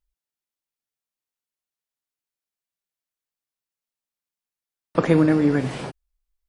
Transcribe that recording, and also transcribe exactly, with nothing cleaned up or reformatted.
Okay, whenever you're ready.